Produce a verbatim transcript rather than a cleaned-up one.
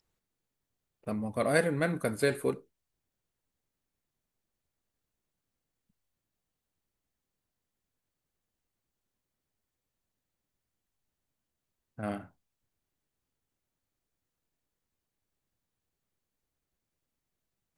طب ما هو كان ايرون مان كان زي الفل. اه.